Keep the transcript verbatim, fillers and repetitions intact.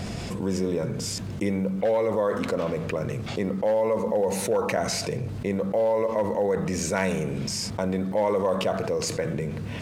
resilience in all of our economic planning, in all of our forecasting, in all of our designs, and in all of our capital spending.